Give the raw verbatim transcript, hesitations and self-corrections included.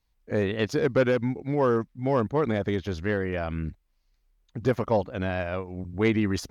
It's but uh, more more importantly, I think it's just very um, difficult and a weighty responsibility